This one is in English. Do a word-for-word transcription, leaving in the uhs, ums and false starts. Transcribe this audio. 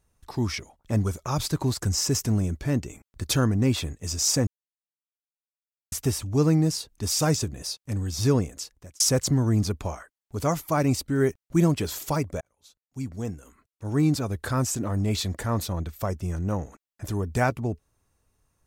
crucial. And with obstacles consistently impending, determination is essential. It's this willingness, decisiveness, and resilience that sets Marines apart. With our fighting spirit, we don't just fight battles, we win them. Marines are the constant our nation counts on to fight the unknown. And through adaptable